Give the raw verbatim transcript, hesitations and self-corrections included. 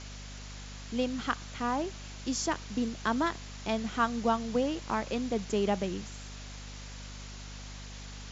Lim Hak Tai, Ishak bin Ahmad, and Han Guangwei are in the database.